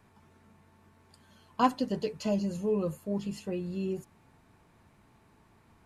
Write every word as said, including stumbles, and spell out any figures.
After the dictator's rule of forty-three years,